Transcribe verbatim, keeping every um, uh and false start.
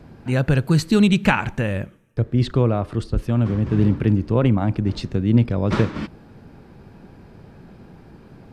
Per questioni di carte. Capisco la frustrazione ovviamente degli imprenditori, ma anche dei cittadini che a volte